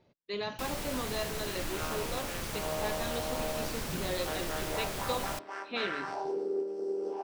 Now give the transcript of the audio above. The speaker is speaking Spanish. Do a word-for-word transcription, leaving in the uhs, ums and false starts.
De la parte moderna de Düsseldorf destacan los edificios del arquitecto Heinrich